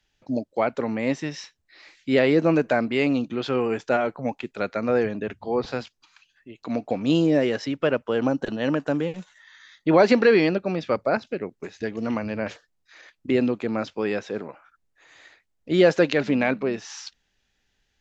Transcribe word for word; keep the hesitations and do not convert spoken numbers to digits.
como cuatro meses. Y ahí es donde también incluso estaba como que tratando de vender cosas y como comida y así para poder mantenerme también. Igual siempre viviendo con mis papás, pero pues de alguna manera viendo qué más podía hacer, ¿va? Y hasta que al final pues